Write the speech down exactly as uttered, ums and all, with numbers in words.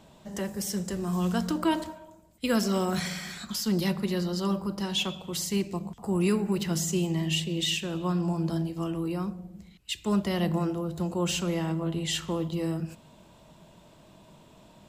Köszöntöm a hallgatókat. Igaz, a, azt mondják, hogy az az alkotás akkor szép, akkor jó, hogyha színes és van mondani valója. És pont erre gondoltunk Orsolyával is, hogy